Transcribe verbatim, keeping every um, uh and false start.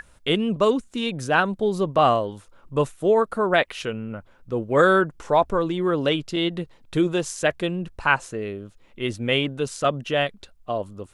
In both the examples above, before correction, the word properly related to the second passive is made the subject of the